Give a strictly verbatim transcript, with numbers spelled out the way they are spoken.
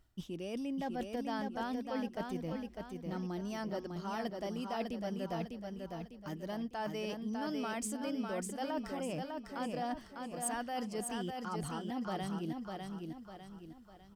ಹಿರೇರ್ಲಿಂದ ಬರ್ತದ ಅಂತ ಅನ್ಕೊಳ್ಳಿಕತ್ತಿದೆ. ನಮ್ ಮನ್ಯಾಗ ಅದ್ ಭಾಳ ತಲಿ ದಾಟಿ ಬಂದದ. ಅದ್ರಂತಾದೆ ಇನ್ನೊಂದ್ ಮಾಡ್ಸದೇನ್ ದೊಡ್ಡದಲ್ಲ ಖರೆ, ಆದ್ರ ಪ್ರಸಾದರ್ ಜೊತೆ ಆ ಭಾವನಾ ಬರಂಗಿಲ್ಲ.